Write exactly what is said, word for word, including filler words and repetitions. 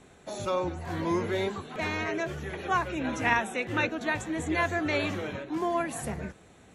So moving. Fan-fucking-tastic. Michael Jackson has never made more sense.